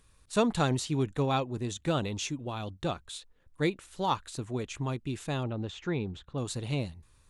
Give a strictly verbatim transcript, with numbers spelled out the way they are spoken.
Sometimes he would go out with his gun and shoot wild ducks, great flocks of which might be found on the streams close at hand.